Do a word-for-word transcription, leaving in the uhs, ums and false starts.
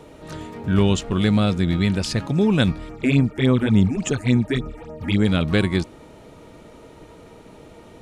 Los problemas de vivienda se acumulan, empeoran y mucha gente vive en albergues